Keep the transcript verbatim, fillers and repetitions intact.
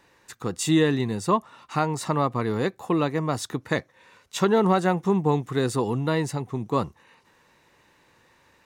그 지엘린에서 항산화 발효액 콜라겐 마스크팩, 천연 화장품 봉프레에서 온라인 상품권,